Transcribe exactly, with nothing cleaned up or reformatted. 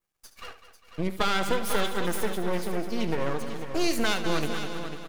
He finds himself in a situation with emails he's not going to